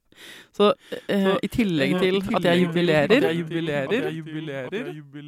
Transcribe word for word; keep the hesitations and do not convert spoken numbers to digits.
Så uh, i tillegg til at jeg jubilerer, at jeg jubilerer, at jeg jubilerer